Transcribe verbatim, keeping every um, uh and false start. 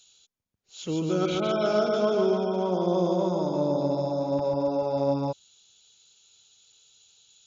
Subhanallah.